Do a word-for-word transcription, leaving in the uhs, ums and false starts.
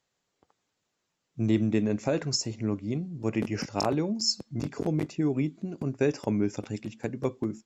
Neben den Entfaltungstechnologien wurde die Strahlungs-, Mikrometeoriten- und Weltraummüll-Verträglichkeit überprüft.